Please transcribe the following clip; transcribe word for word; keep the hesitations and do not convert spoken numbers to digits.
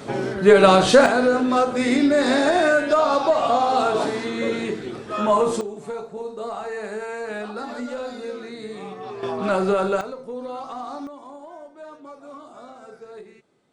जेड़ा शहर मदीने दा बासी मौसूफ खुदाए लम यज़ली नज़ल अल कुरान